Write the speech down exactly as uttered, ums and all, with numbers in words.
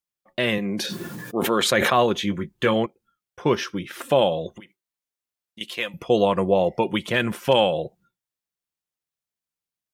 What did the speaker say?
and reverse psychology, we don't push, we fall. We, you can't pull on a wall, but we can fall.